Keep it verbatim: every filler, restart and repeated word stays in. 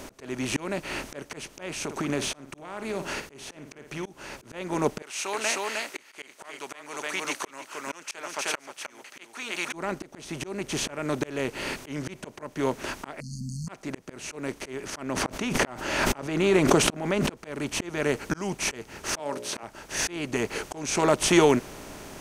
televisione, perché spesso qui nel santuario e sempre più vengono persone, persone che quando vengono qui dicono, dicono non ce la non facciamo, ce la facciamo più. più. E quindi durante questi giorni ci saranno delle, invito proprio a le persone che fanno fatica a venire in questo momento per ricevere luce, forza, fede, consolazione.